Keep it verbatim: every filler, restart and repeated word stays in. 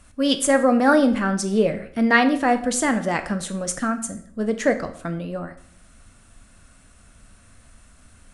We eat several million pounds a year, and ninety-five percent of that comes from Wisconsin, with a trickle from New York.